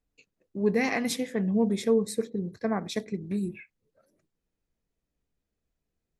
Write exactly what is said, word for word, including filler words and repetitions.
وده أنا شايفة إن هو بيشوه صورة المجتمع بشكل كبير.